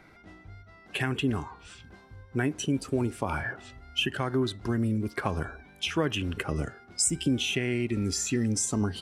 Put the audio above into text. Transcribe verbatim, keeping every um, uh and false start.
Counting off. nineteen twenty-five. Chicago is brimming with color, trudging color, seeking shade in the searing summer heat.